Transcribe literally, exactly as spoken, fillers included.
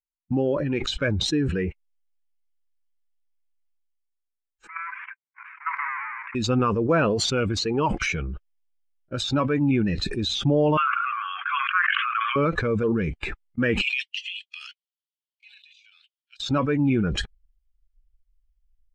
more inexpensively. Is another well-servicing option. A snubbing unit is smaller, work over rig, making it cheaper. Snubbing unit.